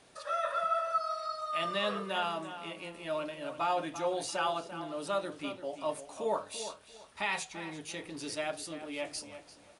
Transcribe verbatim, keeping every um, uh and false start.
And then, um, in, in, you know, in, in a bow to Joel Salatin and those other people, of course, pasturing your chickens is absolutely excellent.